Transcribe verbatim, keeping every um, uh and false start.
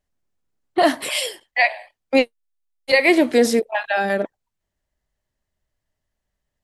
Mira mira que yo pienso igual, la verdad.